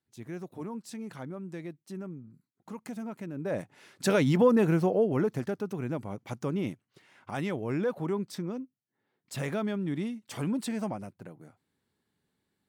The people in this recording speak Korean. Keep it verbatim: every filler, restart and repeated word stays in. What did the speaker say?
그래서 고령층이 감염되겠지는 그렇게 생각했는데 제가 이번에 그래서 어 원래 델타 때도 그랬나 봤더니 아니요, 원래 고령층은 재감염률이 젊은 층에서 많았더라고요.